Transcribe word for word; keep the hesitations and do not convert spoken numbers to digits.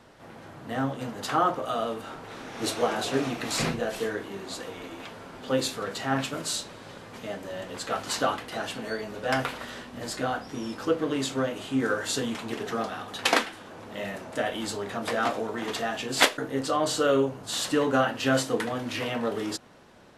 Now in the top of this blaster you can see that there is a place for attachments, and then it's got the stock attachment area in the back, and it's got the clip release right here so you can get the drum out. And that easily comes out or reattaches. It's also still got just the one jam release.